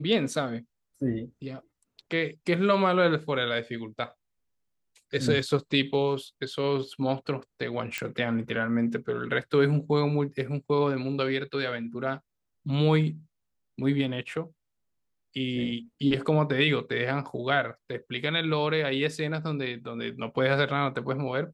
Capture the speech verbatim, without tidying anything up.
bien, ¿sabes? Sí. Ya. ¿Qué, qué es lo malo del Forest? La dificultad. Eso, mm. Esos tipos, esos monstruos te one-shotean literalmente, pero el resto es un juego muy, es un juego de mundo abierto de aventura muy, muy bien hecho. Y, sí. y es como te digo, te dejan jugar, te explican el lore, hay escenas donde, donde no puedes hacer nada, no te puedes mover,